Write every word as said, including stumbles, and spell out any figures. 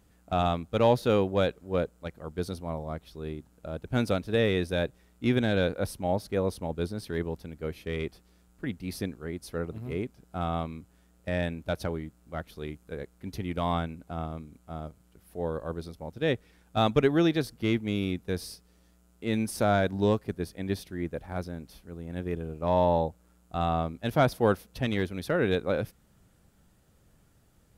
Um, but also what, what like our business model actually uh, depends on today is that even at a, a small scale, a small business, you're able to negotiate pretty decent rates right out of mm-hmm. the gate. Um, and that's how we actually uh, continued on um, uh, for our business model today. Um, but it really just gave me this inside look at this industry that hasn't really innovated at all. Um, and fast forward ten years when we started it, like